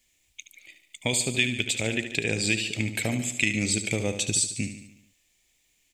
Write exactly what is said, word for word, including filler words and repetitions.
Außerdem beteiligte er sich am Kampf gegen Separatisten.